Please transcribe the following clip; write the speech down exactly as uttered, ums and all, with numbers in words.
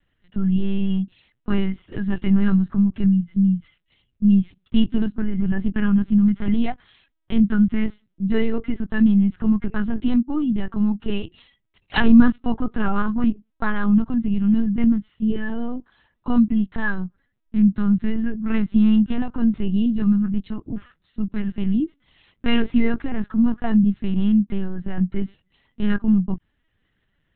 estudié, pues, o sea, tengo, digamos, como que mis, mis, mis títulos, por decirlo así, pero aún así no me salía. Entonces, yo digo que eso también es como que pasa el tiempo y ya como que hay más poco trabajo y para uno conseguir uno es demasiado complicado. Entonces, recién que lo conseguí, yo mejor dicho, uff, súper feliz, pero sí veo que ahora es como tan diferente, o sea, antes era como un poco